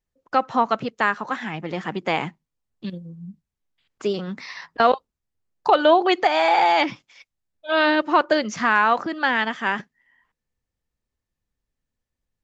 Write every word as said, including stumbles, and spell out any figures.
ก็พอกระพริบตาเขาก็หายไปเลยค่ะพี่แต่อืมจริงแล้วคนลุกพี่แต่เออพอตื่นเช้าขึ้นมานะคะ